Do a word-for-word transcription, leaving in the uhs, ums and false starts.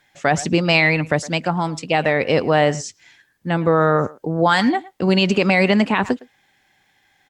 for us to be married and for us to make a home together, it was number one, we need to get married in the Catholic